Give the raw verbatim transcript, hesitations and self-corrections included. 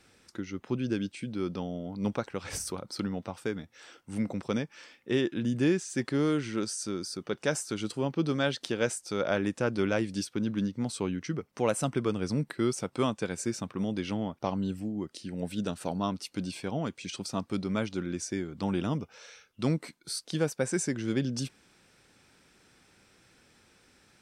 Ce que je produis d'habitude dans... Non pas que le reste soit absolument parfait, mais vous me comprenez. Et l'idée, c'est que je, ce, ce podcast, je trouve un peu dommage qu'il reste à l'état de live disponible uniquement sur YouTube, pour la simple et bonne raison que ça peut intéresser simplement des gens parmi vous qui ont envie d'un format un petit peu différent, et puis je trouve ça un peu dommage de le laisser dans les limbes. Donc, ce qui va se passer, c'est que je vais le diffuser